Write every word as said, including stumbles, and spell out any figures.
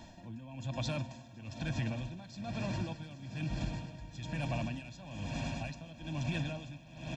Hoy no vamos a pasar de los trece grados de máxima, pero lo peor, dicen, se espera para mañana sábado. A esta hora tenemos diez grados en